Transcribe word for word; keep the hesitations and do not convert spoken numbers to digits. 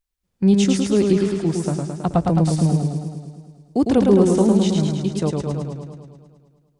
не чувствуя их вкуса, а потом уснул. Утро было солнечным и теплым.